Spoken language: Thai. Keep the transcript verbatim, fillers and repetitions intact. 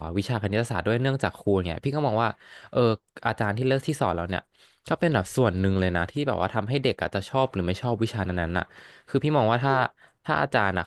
อ่าวิชาคณิตศาสตร์ด้วยเนื่องจากครูเนี่ยพี่ก็มองว่าเอออาจารย์ที่เลือกที่สอนเราเนี่ยก็เป็นแบบส่วนหนึ่งเลยนะที่แบบว่าทำให้เด็กอาจจะชอบหรือไม่ชอบวิชานั้นๆน่ะคือพี่มองว่าถ้าถ้าอาจารย์อ่ะ